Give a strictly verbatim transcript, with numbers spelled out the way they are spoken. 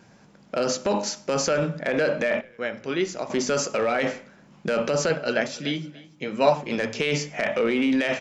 A spokesperson added that when police officers arrived, the person allegedly involved in the case had already left